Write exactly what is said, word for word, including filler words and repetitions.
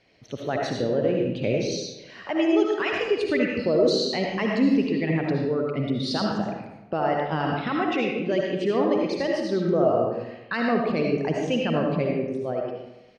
for flexibility in case. I mean, look, I think it's pretty close. I, I do think you're going to have to work and do something. But um, how much are you, like, if your only expenses are low, I'm okay with, I think I'm okay with, like,